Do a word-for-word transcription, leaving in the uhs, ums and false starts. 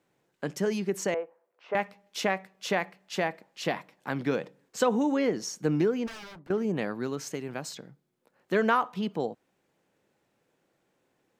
until you could say, check, check, check, check, check, I'm good. So who is the millionaire or billionaire real estate investor? They're not people